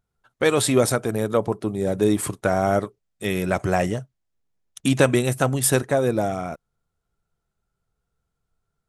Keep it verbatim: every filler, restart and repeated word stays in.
pero sí vas a tener la oportunidad de disfrutar eh, la playa y también está muy cerca de la,